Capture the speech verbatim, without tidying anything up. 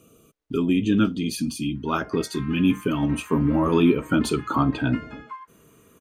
The Legion of Decency blacklisted many films for morally offensive content.